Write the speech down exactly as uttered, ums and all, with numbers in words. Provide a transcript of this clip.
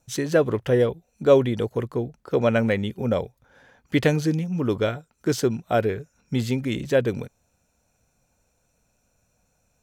मोनसे जाब्रबथायाव गावनि नखरखौ खोमानांनायनि उनाव बिथांजोनि मुलुगआ गोसोम आरो मिजिं गैयै जादोंमोन।